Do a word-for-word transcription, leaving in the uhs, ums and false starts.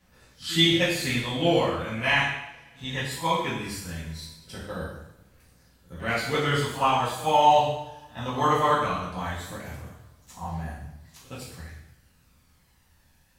She had seen the Lord, and that he had spoken these things to her. The grass withers, the flowers fall, and the word of our God abides forever. Amen. Let's pray.